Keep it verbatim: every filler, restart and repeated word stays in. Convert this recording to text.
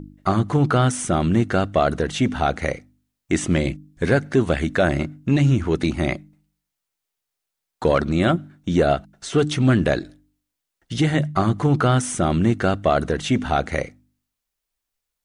आंखों का सामने का पारदर्शी भाग है। इसमें रक्त वाहिकाएं नहीं होती हैं। कॉर्निया या स्वच्छमंडल, यह आंखों का सामने का पारदर्शी भाग है।